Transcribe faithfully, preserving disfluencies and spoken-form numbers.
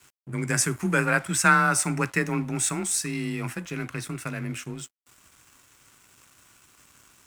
Donc d'un seul coup, bah, voilà, tout ça s'emboîtait dans le bon sens et en fait, j'ai l'impression de faire la même chose.